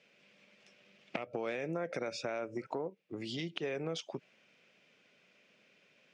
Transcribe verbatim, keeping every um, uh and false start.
Από ένα κρασάδικο βγήκε ένας κουτός